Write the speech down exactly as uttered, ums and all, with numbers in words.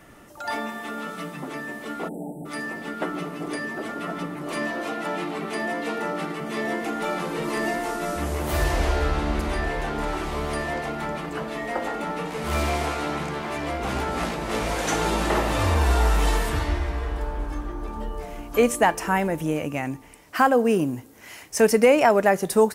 It's that time of year again, Halloween. So today I would like to talk